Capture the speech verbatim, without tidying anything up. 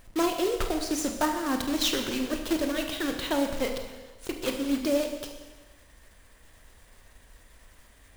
My impulses are bad, miserably wicked, and I can't help it. Forgive me, Dick.